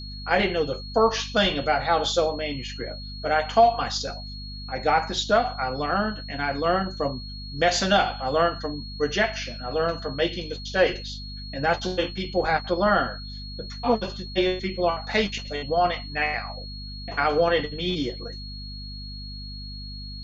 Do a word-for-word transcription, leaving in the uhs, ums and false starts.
I didn't know the first thing about how to sell a manuscript, but I taught myself. I got the stuff, I learned, and I learned from messing up. I learned from rejection. I learned from making mistakes. And that's the way people have to learn. The problem with today is people aren't patient. They want it now. And I want it immediately.